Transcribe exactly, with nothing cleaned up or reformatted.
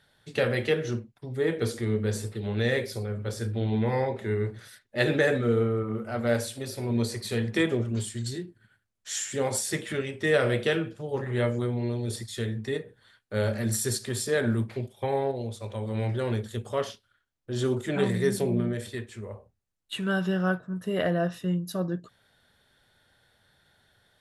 qu'avec elle, je pouvais, parce que bah, c'était mon ex, on avait passé de bons moments, que elle-même euh, avait assumé son homosexualité, donc je me suis dit, je suis en sécurité avec elle pour lui avouer mon homosexualité. Euh, elle sait ce que c'est, elle le comprend, on s'entend vraiment bien, on est très proches. J'ai aucune Ah raison de me oui. méfier, tu vois. Tu m'avais raconté, elle a fait une sorte de